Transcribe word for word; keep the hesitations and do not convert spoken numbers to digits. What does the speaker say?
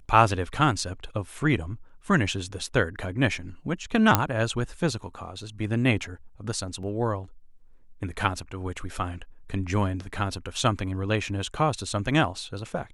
Positive concept of freedom furnishes this third cognition, which cannot, as with physical causes, be the nature of the sensible world, in the concept of which we find conjoined the concept of something in relation as cause to something else as effect.